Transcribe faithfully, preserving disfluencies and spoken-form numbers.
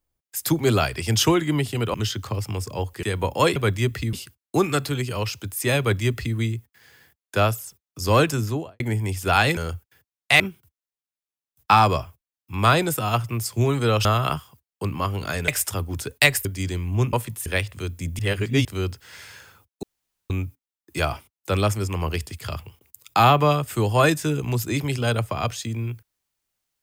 Es tut mir leid. Ich entschuldige mich hier mit Mische Kosmos auch. Der bei euch, bei dir, Piwi, und natürlich auch speziell bei dir, Piwi. Das sollte so eigentlich nicht sein. Ähm, aber meines Erachtens holen wir das nach und machen eine extra gute Extra, die dem Mund offiziell recht wird, die direkt wird. Und ja, dann lassen wir es nochmal richtig krachen. Aber für heute muss ich mich leider verabschieden.